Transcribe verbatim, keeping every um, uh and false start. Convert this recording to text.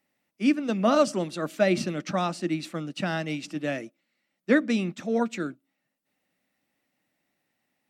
Even the Muslims are facing atrocities from the Chinese today. They're being tortured.